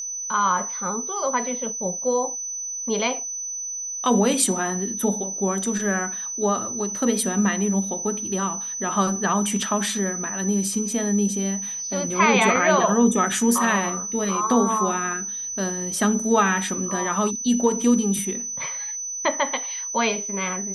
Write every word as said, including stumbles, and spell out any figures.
啊，常做的话就是火锅，你嘞？哦，我也喜欢做火锅儿就是我我特别喜欢买那种火锅底料，然后然后去超市买了那个新鲜的那些呃牛蔬菜呀、肉卷儿、羊肉肉，卷儿、蔬菜，哦对，豆腐哦，啊，呃香菇啊什么的，然后哦，一锅丢进去。我也是那样子。